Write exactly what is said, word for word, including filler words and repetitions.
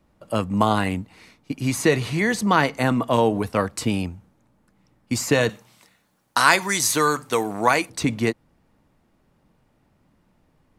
of mine. He, he said, here's my M O with our team. He said, I reserve the right to get